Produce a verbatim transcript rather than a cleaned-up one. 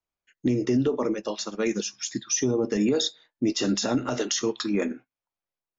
Nintendo permet el servei de substitució de bateries mitjançant atenció al client.